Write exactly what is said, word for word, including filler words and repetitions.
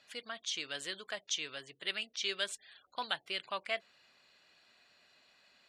afirmativas, educativas e preventivas, combater qualquer